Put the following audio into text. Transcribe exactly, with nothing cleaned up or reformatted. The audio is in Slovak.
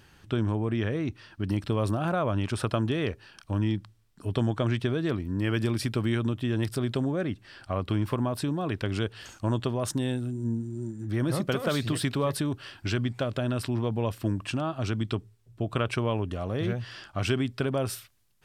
To im hovorí, hej, veď niekto vás nahráva, niečo sa tam deje. Oni o tom okamžite vedeli. Nevedeli si to vyhodnotiť a nechceli tomu veriť. Ale tú informáciu mali. Takže ono to vlastne... Vieme no, si predstaviť tú situáciu, že by tá tajná služba bola funkčná a že by to pokračovalo ďalej že? A že by treba